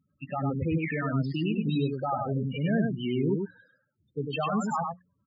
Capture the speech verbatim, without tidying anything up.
On the Patreon feed, we have got an interview with John